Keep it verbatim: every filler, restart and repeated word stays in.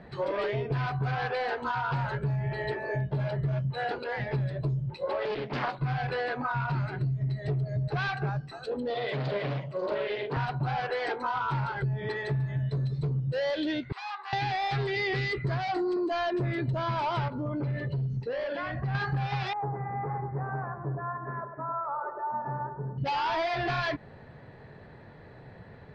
कोई न परमाने जगत में, कोई न परमाने जगत में, कोई न परमाने। तेली चमेली चंदन साबुन, तेली चमेली चंदन पाउडर, चाहे